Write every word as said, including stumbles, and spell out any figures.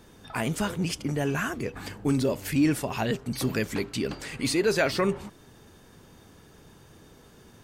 einfach nicht in der Lage, unser Fehlverhalten zu reflektieren. Ich sehe das ja schon